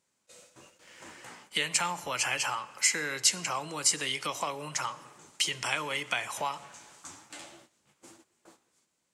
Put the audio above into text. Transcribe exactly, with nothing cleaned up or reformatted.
延昌火柴厂是清朝末期的一个化工厂，品牌为百花。